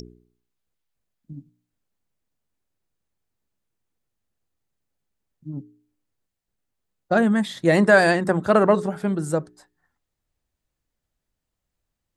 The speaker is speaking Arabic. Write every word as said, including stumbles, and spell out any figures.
مم. مم. طيب ماشي، يعني انت انت مقرر برضه تروح فين بالظبط؟